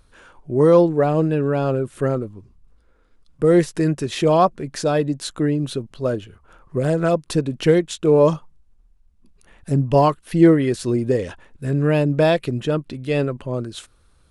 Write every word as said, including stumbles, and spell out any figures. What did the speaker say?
whirled round and round in front of him, burst into sharp, excited screams of pleasure, ran up to the church door and barked furiously there, then ran back and jumped again upon his